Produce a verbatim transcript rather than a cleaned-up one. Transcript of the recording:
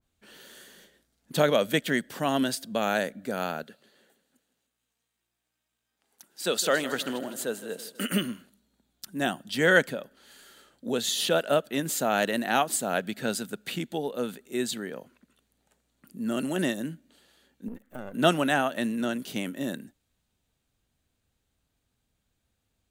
Talk about victory promised by God. So starting in verse number one, it says this. Now, Jericho was shut up inside and outside because of the people of Israel. None went in, uh, none went out, and none came in.